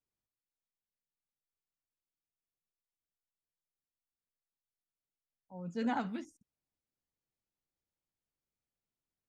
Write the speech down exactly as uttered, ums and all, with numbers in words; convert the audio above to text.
哦，真的很不行。